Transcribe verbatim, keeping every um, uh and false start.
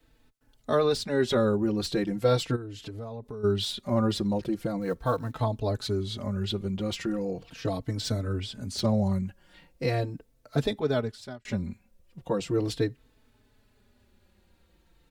Our listeners are real estate investors, developers, owners of multifamily apartment complexes, owners of industrial shopping centers, and so on. And I think without exception, of course, real estate